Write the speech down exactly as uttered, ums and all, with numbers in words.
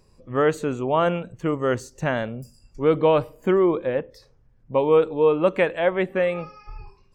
verses one through verse ten. We'll go through it, but we'll, we'll look at everything